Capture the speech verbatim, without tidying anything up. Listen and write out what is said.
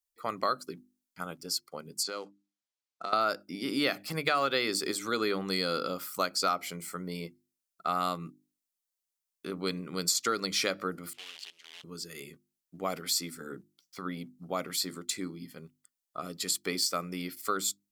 Saquon Barkley kind of disappointed. So, uh, yeah, Kenny Golladay is, is really only a, a flex option for me. Um, when when Sterling Shepard before his injury was a wide receiver three, wide receiver two even, uh, just based on the first